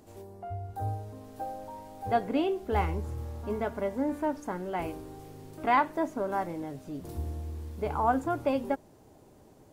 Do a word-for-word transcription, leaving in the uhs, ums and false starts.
The green plants, in the presence of sunlight, trap the solar energy. They also take the